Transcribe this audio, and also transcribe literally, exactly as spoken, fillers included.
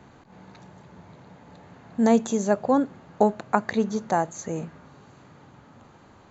найти закон об аккредитации